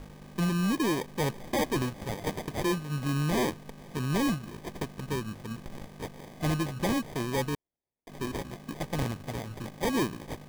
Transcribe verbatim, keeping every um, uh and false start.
In the middle of a property clause, the provisions do not, for many years, take the burden from it, and it is doubtful whether the economic balance is ever reached